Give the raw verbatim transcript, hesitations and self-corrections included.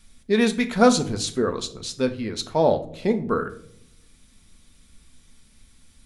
It is because of his fearlessness that he is called Kingbird.